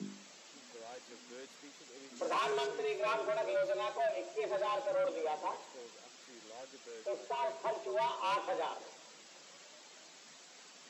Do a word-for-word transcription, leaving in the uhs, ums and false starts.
प्रधानमंत्री ग्राम सड़क योजना को इक्कीस हजार करोड़ दिया था, इस साल खर्च हुआ आठ हजार।